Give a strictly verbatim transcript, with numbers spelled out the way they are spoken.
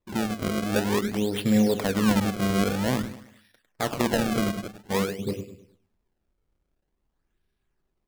मतलब जो उसमें वो था कि मैंने आखिरी टाइम